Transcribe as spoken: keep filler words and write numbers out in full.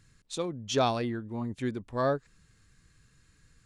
So jolly you're going through the park.